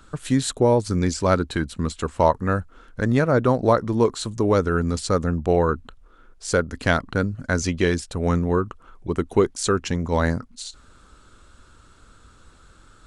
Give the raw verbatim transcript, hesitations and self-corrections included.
There are few squalls in these latitudes, Mister Faulkner, and yet I don't like the looks of the weather in the southern board," said the captain, as he gazed to windward with a quick searching glance.